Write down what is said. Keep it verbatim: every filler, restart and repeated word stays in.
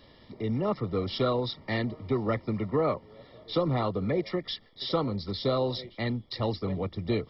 enough of those cells and direct them to grow. Somehow the matrix summons the cells and tells them what to do.